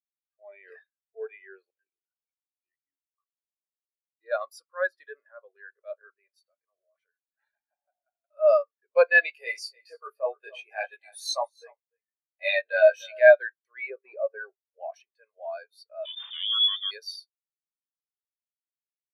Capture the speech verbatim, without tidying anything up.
twenty or forty years later. Yeah, I'm surprised he didn't have a lyric about her being stuck in a washer. Um, but in any case, Tipper felt that she had to do something, and uh, she gathered three of the other Washington wives. Uh, yes.